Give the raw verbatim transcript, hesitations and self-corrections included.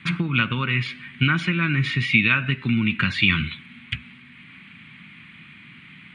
los pobladores nace la necesidad de comunicación.